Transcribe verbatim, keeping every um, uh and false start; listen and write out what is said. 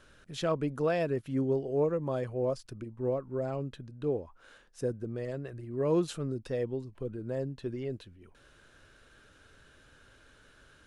"I shall be glad if you will order my horse to be brought round to the door," said the man, and he rose from the table to put an end to the interview.